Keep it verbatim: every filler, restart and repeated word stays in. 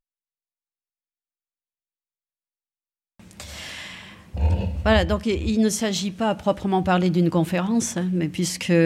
Voilà, donc il ne s'agit pas à proprement parler d'une conférence, mais puisque